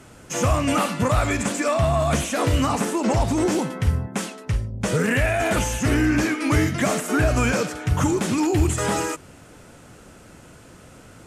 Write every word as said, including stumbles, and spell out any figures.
Що направить к тещам на субботу? Решили мы как следует кутнуть.